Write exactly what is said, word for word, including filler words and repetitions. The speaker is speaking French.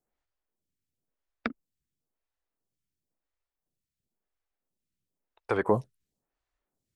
T'avais quoi?